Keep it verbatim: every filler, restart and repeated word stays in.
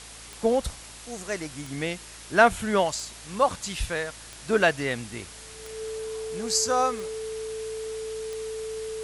contre, ouvrez les guillemets, l'influence mortifère de la D M D. Nous sommes